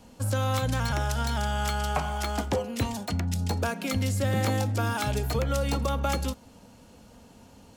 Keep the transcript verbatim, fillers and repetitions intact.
Oh no. Back in December, they follow you bumper to